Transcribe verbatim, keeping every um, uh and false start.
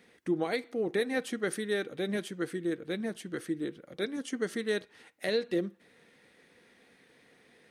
du må ikke bruge den her type affiliate, og den her type affiliate, og den her type affiliate, og den her type affiliate. Alle dem